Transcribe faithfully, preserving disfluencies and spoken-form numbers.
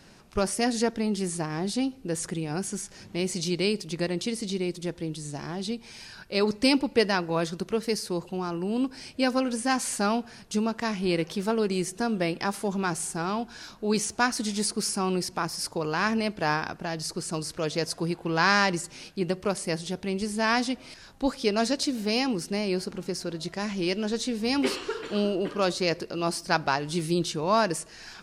processo de aprendizagem das crianças, né, esse direito, de garantir esse direito de aprendizagem, é o tempo pedagógico do professor com o aluno e a valorização de uma carreira que valorize também a formação, o espaço de discussão no espaço escolar, né, para a discussão dos projetos curriculares e do processo de aprendizagem, porque nós já tivemos, né, eu sou professora de carreira, nós já tivemos um, um projeto, nosso trabalho de vinte horas,